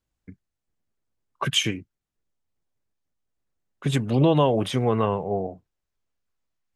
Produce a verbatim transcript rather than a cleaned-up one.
그치. 그치, 문어나 오징어나, 어,